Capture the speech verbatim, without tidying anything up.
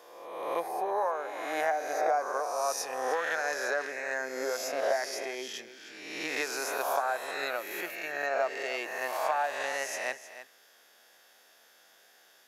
before we have this guy Burt Watson who organizes everything there in U F C backstage, and he gives us the five, you know, fifteen minute update and then five minutes and.